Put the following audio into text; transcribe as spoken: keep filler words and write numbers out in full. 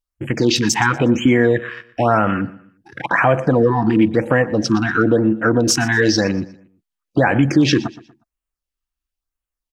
gentrification has happened here, um, how it's been a little maybe different than some other urban urban centers. And yeah, I'd be curious.